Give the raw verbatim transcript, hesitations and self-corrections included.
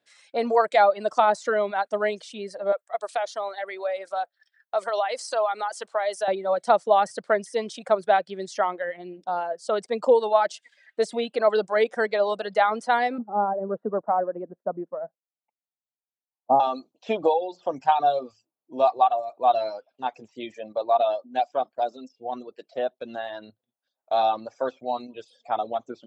in workout, in the classroom, at the rink. She's a, a professional in every way of, uh, of her life. So I'm not surprised that, you know, a tough loss to Princeton, she comes back even stronger. And uh, so it's been cool to watch this week and over the break her get a little bit of downtime. Uh, and we're super proud of her to get this W for her. Um, two goals from kind of a lot, lot of, lot of, not confusion, but a lot of net front presence, one with the tip, and then um, the first one just kind of went through some